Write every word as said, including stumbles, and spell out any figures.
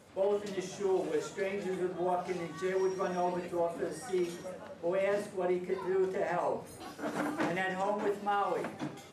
both in the shul, where strangers would walk in and Jay would run over to offer a seat or ask what he could do to help. And at home with Maui,